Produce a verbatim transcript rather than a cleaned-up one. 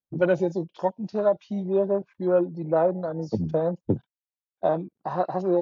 wenn das jetzt so Trockentherapie wäre für die Leiden eines Fans, ähm, ha hast du